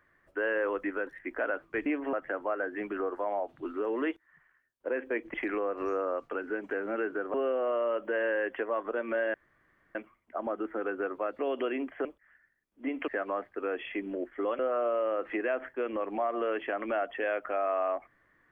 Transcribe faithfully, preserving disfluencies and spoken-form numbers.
de o diversificare a speciei, populația Valea Zimbilor, Vama Buzăului, respectiv celor prezente în rezervat. De ceva vreme am adus în rezervat o dorință din turcia noastră și muflon, firească, normală, și anume aceea ca